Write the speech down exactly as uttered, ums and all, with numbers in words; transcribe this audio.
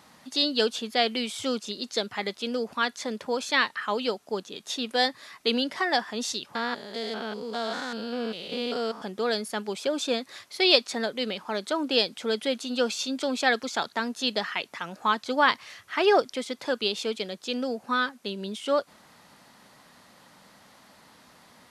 金尤其在绿树及一整排的金露花衬托下，好有过节气氛。李明看了很喜欢，很多人散步休闲，所以也成了绿美花的重点。除了最近又新种下了不少当季的海棠花之外，还有就是特别修剪的金露花。李明说。